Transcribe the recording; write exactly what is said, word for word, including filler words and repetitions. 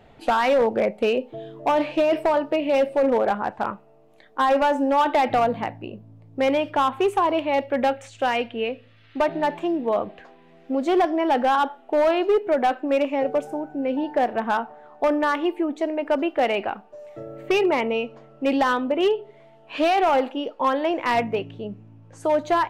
Dry हो गए थे और हेयर फॉल पे हेयर फॉल हो रहा था। I was not at all happy. मैंने काफ़ी सारे हेयर प्रोडक्ट्स ट्राई किए बट नथिंग वर्कड। मुझे लगने लगा अब कोई भी प्रोडक्ट मेरे हेयर पर सूट नहीं कर रहा और ना ही फ्यूचर में कभी करेगा। फिर मैंने नीलांबरी हेयर ऑयल की ऑनलाइन ऐड देखी। सोचा